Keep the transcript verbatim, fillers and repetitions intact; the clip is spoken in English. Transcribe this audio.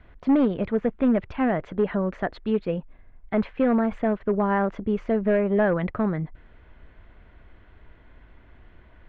To me it was a thing of terror to behold such beauty, and feel myself the while to be so very low and common.